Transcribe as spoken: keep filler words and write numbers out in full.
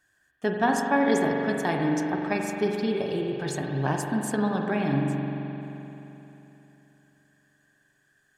The best part is that Quits items are priced fifty to eighty percent less than similar brands,